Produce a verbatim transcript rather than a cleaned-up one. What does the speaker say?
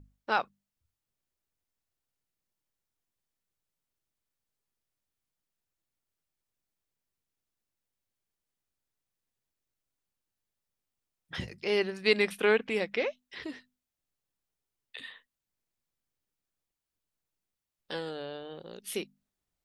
Ah, ¿eres bien extrovertida, qué? Ah, sí.